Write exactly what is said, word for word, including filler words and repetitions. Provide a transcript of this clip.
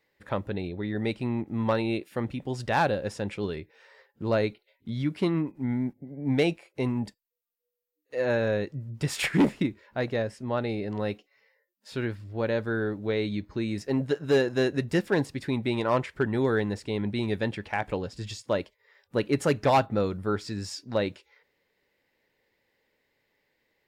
company where you're making money from people's data, essentially. Like, you can m- make and uh, distribute, I guess, money in, like, sort of whatever way you please. And the, the, the, the difference between being an entrepreneur in this game and being a venture capitalist is just, like, like it's like God mode versus, like,